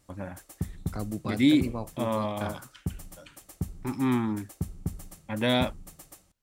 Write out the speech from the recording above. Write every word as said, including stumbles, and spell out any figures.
Nah, kabupaten jadi lima puluh uh, kota. Mm-mm. Ada